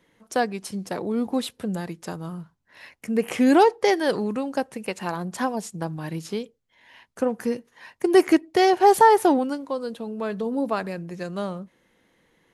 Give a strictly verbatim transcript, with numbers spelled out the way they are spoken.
갑자기 진짜 울고 싶은 날 있잖아. 근데 그럴 때는 울음 같은 게 잘 안 참아진단 말이지. 그럼 그, 근데 그때 회사에서 우는 거는 정말 너무 말이 안 되잖아.